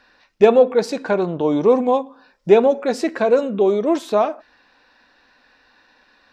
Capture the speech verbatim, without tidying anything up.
Demokrasi karın doyurur mu? Demokrasi karın doyurursa